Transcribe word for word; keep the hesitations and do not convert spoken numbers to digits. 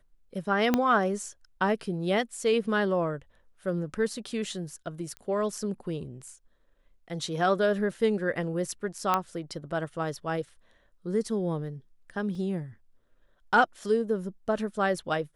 If I am wise, I can yet save my lord from the persecutions of these quarrelsome queens." And she held out her finger and whispered softly to the butterfly's wife, "Little woman, come here." Up flew the butterfly's wife,